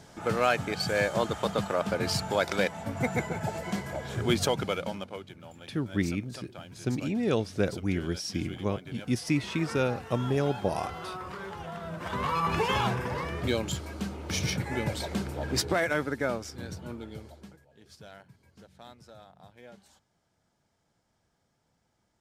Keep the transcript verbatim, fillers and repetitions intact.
The right is uh, all the photographer is quite wet. We talk about it on the podium normally. To read some, some like emails that we received. Really well, y- you see, she's a, a mail bot. Girls. Girls. You spray it over the girls. Yes, on the girls. If the, the fans are, are here